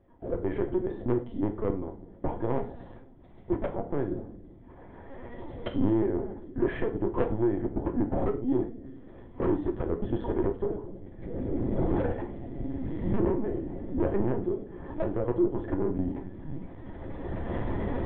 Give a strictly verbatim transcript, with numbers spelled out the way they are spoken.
La pêche de Mesmer qui est comme par grâce et par appel, qui est le chef de corvée, le premier. Oui, c'est un lapsus révélateur. Non, mais il n'y a rien de hasardeux dans ce qu'elle oublie.